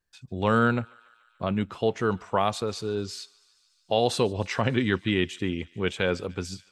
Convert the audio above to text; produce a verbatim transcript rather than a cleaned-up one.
learn uh, new culture and processes, also while trying to do your PhD, which has a